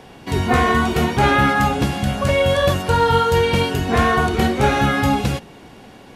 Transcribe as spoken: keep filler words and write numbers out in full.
Round and round, wheels going round and round.